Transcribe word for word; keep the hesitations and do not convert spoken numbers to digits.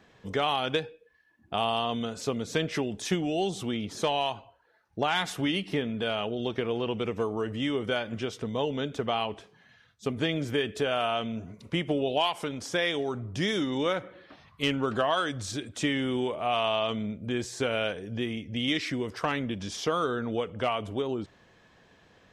God, um, some essential tools we saw last week, and uh, we'll look at a little bit of a review of that in just a moment about some things that um, people will often say or do in regards to um, this uh, the the issue of trying to discern what God's will is.